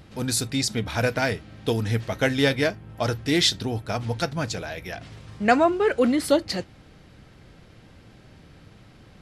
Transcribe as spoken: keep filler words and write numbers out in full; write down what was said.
उन्नीस सौ तीस में भारत आए तो उन्हें पकड़ लिया गया और देशद्रोह का मुकदमा चलाया गया। नवंबर उन्नीस सौ छत्तीस